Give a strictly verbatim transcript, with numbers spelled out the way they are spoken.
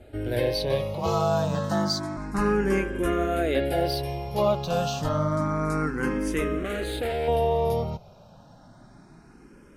Blessed quietness, holy quietness, what assurance in my soul.